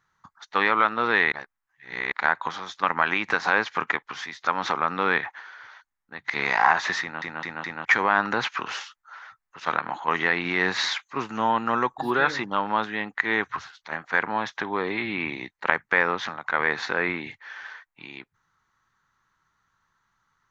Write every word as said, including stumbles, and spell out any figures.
Estoy hablando de eh, cada cosas normalitas, ¿sabes? Porque pues si estamos hablando de, de que hace si no, si no, si no, si no ocho bandas, pues, pues a lo mejor ya ahí es, pues no, no locura, Sí. sino más bien que pues está enfermo este güey y trae pedos en la cabeza y, y